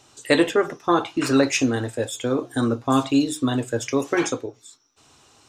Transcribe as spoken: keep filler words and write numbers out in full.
Editor of the party's election manifesto and the party's manifesto of principles.